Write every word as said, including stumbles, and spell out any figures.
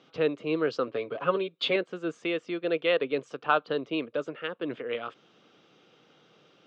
ten team or something, but how many chances is C S U going to get against a top ten team? It doesn't happen very often.